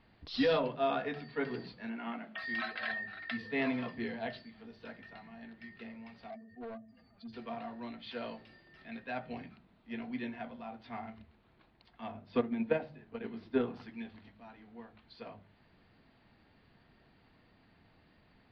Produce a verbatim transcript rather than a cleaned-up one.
Yo, uh, it's a privilege and an honor to uh, be standing up here, actually for the second time. I interviewed Game one time before, just about our run of show, and at that point, you know, we didn't have a lot of time uh, sort of invested, but it was still a significant body of work. So